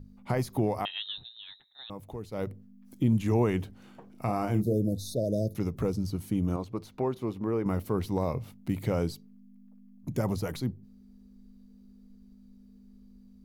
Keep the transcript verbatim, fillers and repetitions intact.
high school. I, of course, I enjoyed uh, and very much sought after the presence of females, but sports was really my first love because that was actually